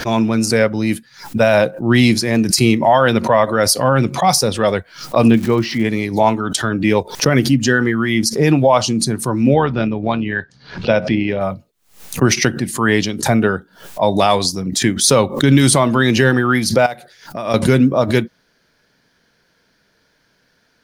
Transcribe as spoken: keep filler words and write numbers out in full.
on Wednesday, I believe, that Reeves and the team are in the progress, are in the process, rather, of negotiating a longer-term deal, trying to keep Jeremy Reeves in Washington for more than the one year that the uh, restricted free agent tender allows them to. So good news on bringing Jeremy Reeves back. Uh, a good, a good.